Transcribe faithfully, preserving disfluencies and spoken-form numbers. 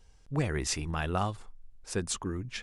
"Where is he, my love?" said Scrooge.